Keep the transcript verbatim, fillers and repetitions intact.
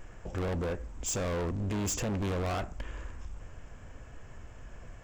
a little bit. So these tend to be a lot